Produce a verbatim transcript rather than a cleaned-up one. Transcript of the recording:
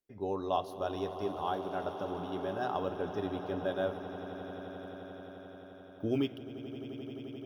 Gold lakhs வலயத்தில் ஆய்வு நடத்த முடியும் என அவர்கள் தெரிவிக்கின்றனர். பூமிக்கு